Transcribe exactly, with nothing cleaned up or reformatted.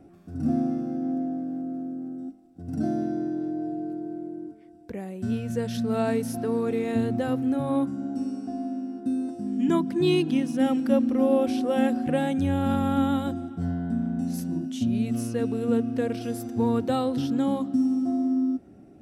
Произошла история давно, но книги замка прошлое хранят. Случиться было торжество должно,